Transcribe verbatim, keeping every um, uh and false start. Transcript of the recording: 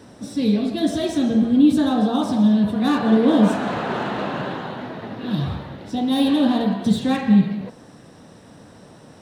Let's see, I was going to say something, but then you said I was awesome, and I forgot what it was. Oh, so now you know how to distract me.